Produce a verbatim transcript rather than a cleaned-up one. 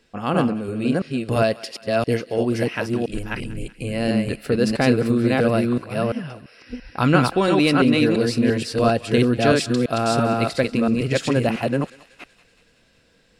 on in the movie, but uh, there's always a happy ending. And for this kind of movie, they're like, well, I'm not spoiling the ending here, listeners, but they were just uh, expecting, they just wanted to head